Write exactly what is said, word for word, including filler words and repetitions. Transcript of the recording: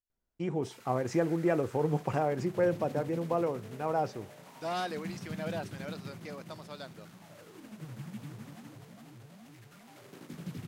hijos, a ver si algún día los formo para ver si pueden patear bien un balón. Un abrazo. Dale, buenísimo, un abrazo, un abrazo Santiago, estamos hablando.